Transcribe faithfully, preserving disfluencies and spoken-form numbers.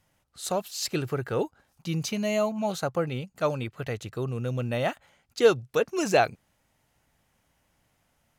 Soft स्किलफोरखौ दिन्थिनायाव मावसाफोरनि गावनि फोथायथिखौ नुनो मोननाया जोबोद मोजां।